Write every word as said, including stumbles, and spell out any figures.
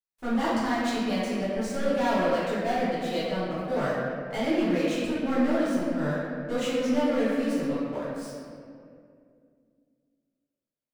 From that time she fancied that Priscilla Gower liked her better than she had done before. At any rate, she took more notice of her, though she was never effusive of course.